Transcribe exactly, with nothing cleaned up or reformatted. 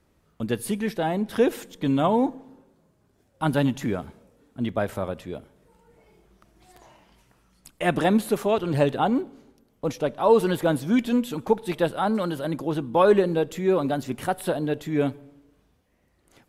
Und der Ziegelstein trifft genau an seine Tür, an die Beifahrertür. Er bremst sofort und hält an und steigt aus und ist ganz wütend und guckt sich das an und es ist eine große Beule in der Tür und ganz viel Kratzer in der Tür.